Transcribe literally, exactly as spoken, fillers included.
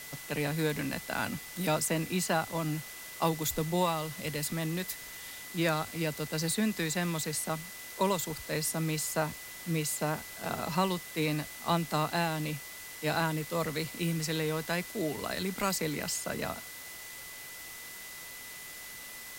Teatteria hyödynnetään. Ja sen isä on Augusto Boal, edesmennyt. Ja, ja tota, se syntyi semmoisissa olosuhteissa, missä, missä äh, haluttiin antaa ääni ja äänitorvi ihmisille, joita ei kuulla. Eli Brasiliassa ja